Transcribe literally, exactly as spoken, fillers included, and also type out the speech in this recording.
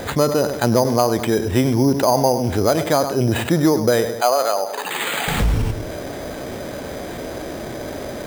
smetten en dan laat ik je zien hoe het allemaal in zijn werk gaat in de studio bij L R L.